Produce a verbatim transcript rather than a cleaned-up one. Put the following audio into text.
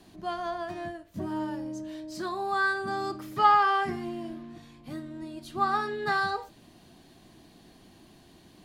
Butterflies, so I look for you in each one of